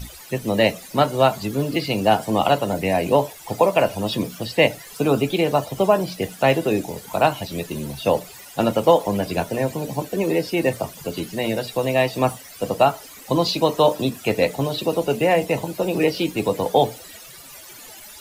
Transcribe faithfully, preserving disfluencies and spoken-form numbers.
ですので、まずは自分自身がその新たな出会いを心から楽しむ。そして、それをできれば言葉にして伝えるということから始めてみましょう。あなたと同じ学年を組めて本当に嬉しいですと。今年いちねんよろしくお願いします。だとか、この仕事につけて、この仕事と出会えて本当に嬉しいということを